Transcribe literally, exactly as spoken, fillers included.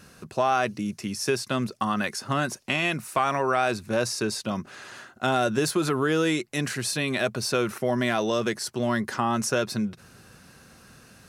Supply, D T Systems, Onyx Hunts, and Final Rise Vest System. Uh, this was a really interesting episode for me. I love exploring concepts and